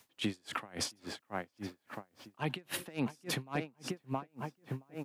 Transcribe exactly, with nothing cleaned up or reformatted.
Jesus Christ, Jesus Christ, Jesus Christ. I give thanks to my, to my, to my,